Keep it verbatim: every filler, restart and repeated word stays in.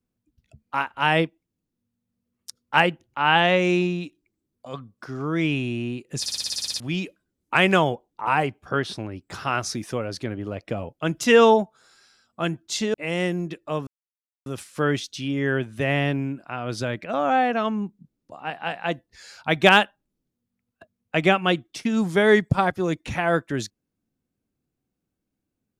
I I I I agree. It's we I know I personally constantly thought I was gonna be let go until until end of the first year. Then I was like, all right, I'm I I I, I got I got my two very popular characters